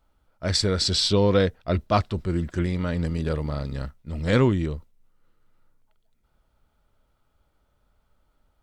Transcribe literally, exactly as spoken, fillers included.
a essere assessore al Patto per il Clima in Emilia Romagna. Non ero io.